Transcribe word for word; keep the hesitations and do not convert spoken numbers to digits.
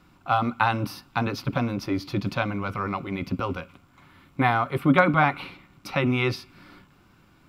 um, and, and its dependencies to determine whether or not we need to build it. Now, if we go back ten years,